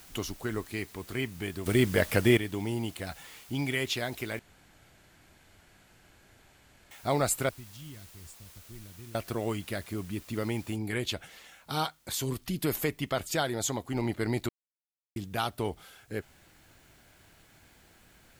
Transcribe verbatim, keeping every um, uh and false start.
su quello che potrebbe, dovrebbe accadere domenica in Grecia, anche la a una strategia che è stata quella della Troica, che obiettivamente in Grecia ha sortito effetti parziali, ma insomma qui non mi permetto il dato eh,